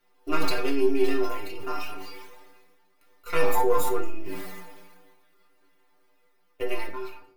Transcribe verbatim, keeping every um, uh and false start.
นอกจากเรื่องนี้มีเรื่องอะไรอีกหรือเปล่าครับครอบครัวคุณเป็นยังไงบ้างครับ